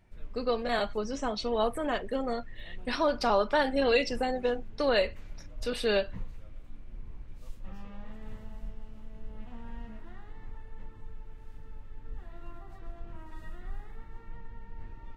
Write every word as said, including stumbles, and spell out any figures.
Google Map，我就想说我要坐哪个呢？然后找了半天，我一直在那边对，就是